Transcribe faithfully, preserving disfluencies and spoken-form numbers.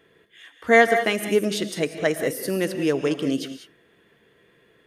Prayers of thanksgiving should take place as soon as we awaken each